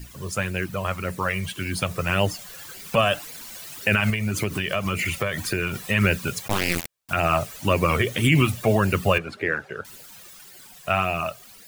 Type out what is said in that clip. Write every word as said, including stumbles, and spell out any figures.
I was saying they don't have enough range to do something else. But, and I mean this with the utmost respect to Emmett that's playing uh, Lobo. He, he was born to play this character. Uh,